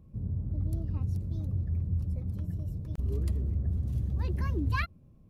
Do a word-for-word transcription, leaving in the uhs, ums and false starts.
Green has pink. So this is pink. We're going down.